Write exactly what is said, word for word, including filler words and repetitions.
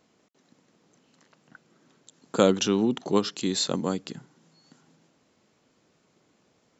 как живут кошки и собаки